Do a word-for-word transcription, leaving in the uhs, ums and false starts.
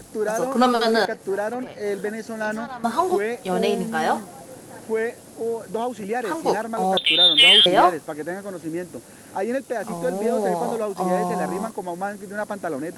그래서 그러면은 el venezolano 한국 연예인인가요? Fue oh, dos auxiliares, sin armas lo capturaron, dos auxiliares, para que tengan conocimiento. Ahí en el pedacito del video se ve cuando los auxiliares se le arriman como a un man de una pantaloneta.